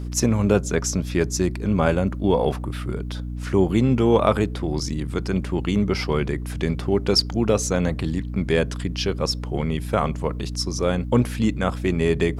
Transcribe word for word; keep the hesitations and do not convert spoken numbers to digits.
siebzehnhundertsechsundvierzig in Mailand uraufgeführt. Florindo Aretosi wird in Turin beschuldigt, für den Tod des Bruders seiner geliebten Beatrice Rasponi verantwortlich zu sein und flieht nach Venedig,